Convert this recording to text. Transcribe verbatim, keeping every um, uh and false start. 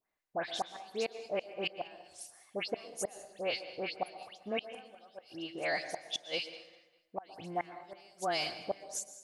Like it, it, it does. The thing is, it, it's like making it a little bit easier, essentially. Like nowadays, when there's